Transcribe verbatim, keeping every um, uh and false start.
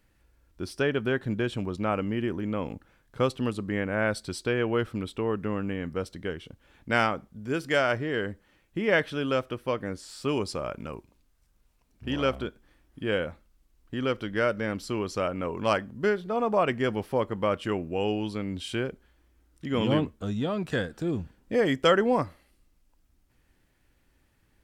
The state of their condition was not immediately known. Customers are being asked to stay away from the store during the investigation. Now, this guy here, he actually left a fucking suicide note. He wow. left it, yeah. He left a goddamn suicide note. Like, bitch, don't nobody give a fuck about your woes and shit. You gonna young, leave a young cat too. Yeah, he's thirty-one.